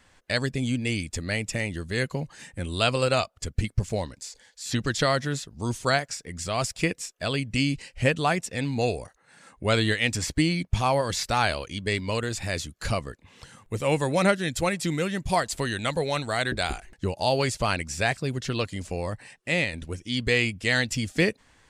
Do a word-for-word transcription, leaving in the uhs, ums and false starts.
Everything you need to maintain your vehicle and level it up to peak performance. Superchargers, roof racks, exhaust kits, L E D headlights, and more. Whether you're into speed, power, or style, eBay Motors has you covered. With over one hundred twenty-two million parts for your number one ride or die, you'll always find exactly what you're looking for. And with eBay Guarantee Fit,